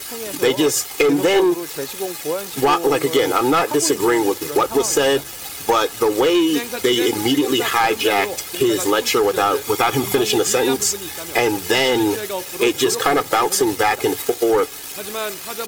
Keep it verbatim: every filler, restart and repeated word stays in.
They just, and then, like again, I'm not disagreeing with what was said, but the way they immediately hijacked his lecture without without him finishing a sentence, and then it just kind of bouncing back and forth.